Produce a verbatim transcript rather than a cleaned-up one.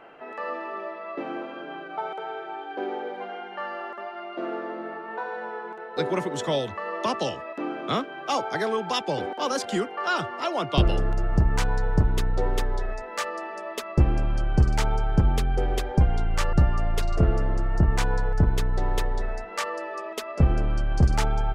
Like, what if it was called Boppo? Huh? Oh, I got a little Boppo. Oh, that's cute. Ah, I want Boppo.